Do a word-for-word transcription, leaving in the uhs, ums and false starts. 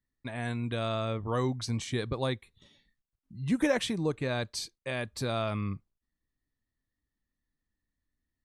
and uh, rogues and shit, but like you could actually look at at um,